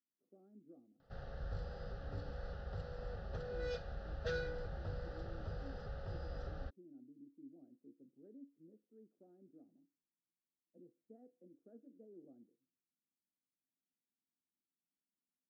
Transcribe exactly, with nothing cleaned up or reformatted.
crime drama. On B B C One, so it's a British mystery crime drama. It is set in present-day London.